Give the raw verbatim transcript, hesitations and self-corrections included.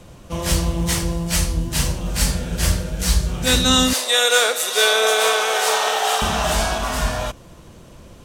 دلم گرفته